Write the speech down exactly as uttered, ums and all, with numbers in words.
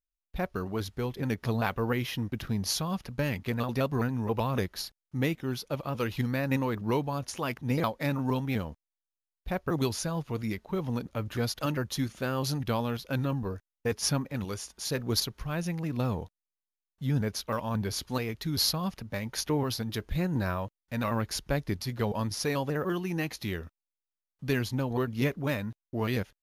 Pepper was built in a collaboration between SoftBank and Aldebaran Robotics, makers of other humanoid robots like Neo and Romeo. Pepper will sell for the equivalent of just under two thousand dollars, a number that some analysts said was surprisingly low. Units are on display at two SoftBank stores in Japan now, and are expected to go on sale there early next year. There's no word yet when, or if,